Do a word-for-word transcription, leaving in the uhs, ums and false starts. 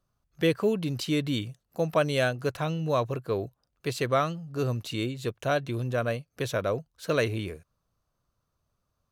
बेखौ दिन्थियो दि कम्पानिया गोथां मुवाफोरखौ बेसेबां गोहोमथियै जोबथा दिहुनजानाय बेसादाव सोलायहोयो।